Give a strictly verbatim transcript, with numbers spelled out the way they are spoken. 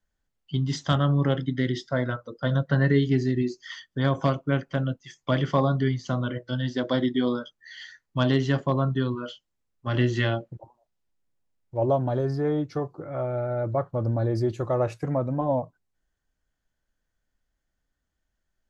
Hindistan'a mı uğrar gideriz Tayland'da? Tayland'da nereyi gezeriz? Veya farklı alternatif Bali falan diyor insanlar. Endonezya, Bali diyorlar. Malezya falan diyorlar. Malezya. Valla Malezya'yı çok e, bakmadım. Malezya'yı çok araştırmadım ama